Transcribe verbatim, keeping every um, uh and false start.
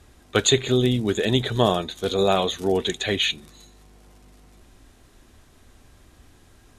particularly with any command that allows raw dictation.